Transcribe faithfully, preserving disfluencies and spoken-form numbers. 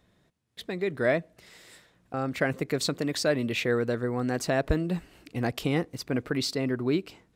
It's been good, Gray. I'm trying to think of something exciting to share with everyone that's happened, and I can't. It's been a pretty standard week.